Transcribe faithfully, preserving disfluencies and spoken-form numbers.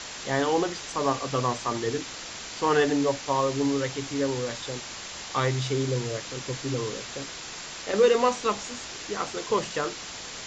Yani ona bir dadansam dedim. Sonra dedim yok pahalı, bunun raketiyle mi uğraşacağım? Ayrı şeyiyle mi uğraşacağım? Topuyla mı uğraşacağım? Yani böyle masrafsız aslında koşacaksın.